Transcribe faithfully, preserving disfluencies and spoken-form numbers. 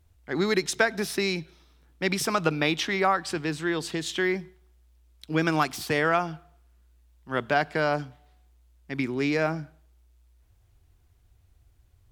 Right? We would expect to see maybe some of the matriarchs of Israel's history, women like Sarah, Rebecca, maybe Leah.